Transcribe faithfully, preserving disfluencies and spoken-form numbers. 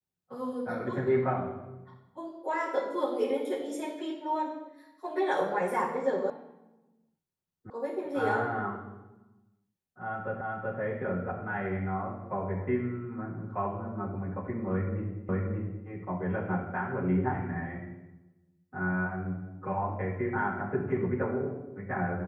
Ừ, À, cậu đi hôm xem phim không? hôm qua tớ cũng vừa nghĩ đến chuyện đi xem phim luôn. Không biết là ở ngoài rạp bây giờ có có biết phim gì không? À, à, tớ, à, tớ thấy kiểu dạo này nó có cái phim mà có mà của mình có phim mới như, mới như, như có cái Lật Mặt tám của Lý Hải này, à, có cái phim à Thám Tử Kiên của Victor Vũ với cả